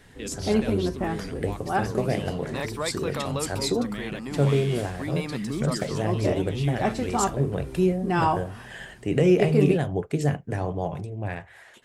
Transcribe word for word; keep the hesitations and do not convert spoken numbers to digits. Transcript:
Anything in the past week, the last có vẻ là một sự lựa chọn sáng suốt, cho nên là nó, nó xảy ra nhiều vấn nạn về xã hội ngoài kia. Thì đây anh nghĩ là một cái dạng đào mỏ, nhưng mà